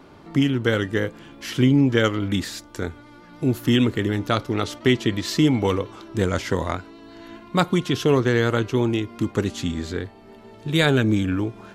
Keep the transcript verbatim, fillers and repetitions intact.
Spielberg Schindler's List, un film che è diventato una specie di simbolo della Shoah. Ma qui ci sono delle ragioni più precise. Liana Millu